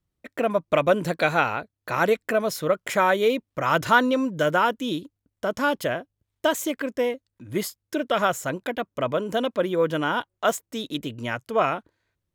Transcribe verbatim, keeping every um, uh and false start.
कार्यक्रमप्रबन्धकः कार्यक्रमसुरक्षायै प्राधान्यं ददाति तथा च तस्य कृते विस्तृतः सङ्कटप्रबन्धनपरियोजना अस्ति इति ज्ञात्वा